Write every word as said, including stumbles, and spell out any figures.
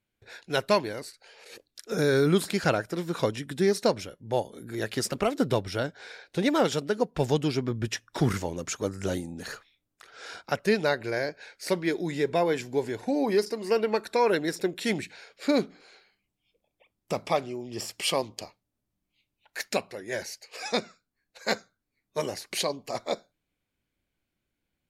Natomiast ludzki charakter wychodzi, gdy jest dobrze, bo jak jest naprawdę dobrze, to nie ma żadnego powodu, żeby być kurwą na przykład dla innych. A ty nagle sobie ujebałeś w głowie, hu, jestem znanym aktorem, jestem kimś. Hm, ta pani u mnie sprząta. Kto to jest? Ona sprząta.